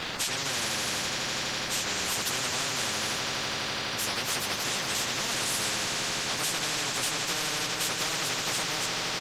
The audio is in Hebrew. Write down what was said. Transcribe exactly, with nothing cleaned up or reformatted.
אנשים שחותרים למען דברים חברתיים ושינוי, אז אבא שלי הוא פשוט שתה לנו זה בתוך המוח.